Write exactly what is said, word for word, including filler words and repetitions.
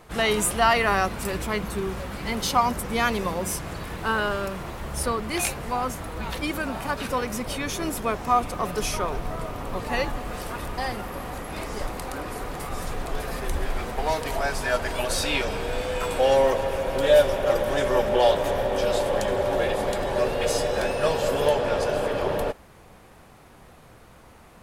Plays Lyra at uh, trying to enchant the animals. Uh, so this was, even capital executions were part of the show, okay? And Bologna Wednesday at the Colosseum, or we have a river of blood just for you, ready for you. Don't miss it. No slogans as we do.